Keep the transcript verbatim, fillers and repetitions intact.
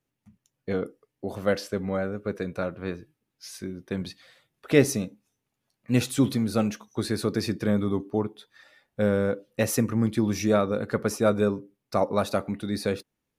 eu, o reverso da moeda para tentar ver se temos... Porque é assim, nestes últimos anos que o Conceição tem sido treinador do Porto, uh, é sempre muito elogiada a capacidade dele, tal, lá está, como tu disseste,